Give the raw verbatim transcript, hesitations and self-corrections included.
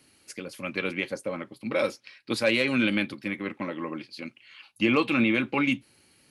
es que las fronteras viejas estaban acostumbradas. Entonces ahí hay un elemento que tiene que ver con la globalización. Y el otro a nivel político